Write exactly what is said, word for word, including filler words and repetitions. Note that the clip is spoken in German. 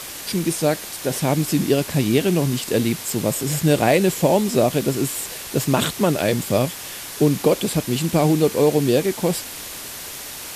schon gesagt, das haben sie in ihrer Karriere noch nicht erlebt, sowas. Das ist eine reine Formsache, das ist, das macht man einfach. Und Gott, das hat mich ein paar hundert Euro mehr gekostet.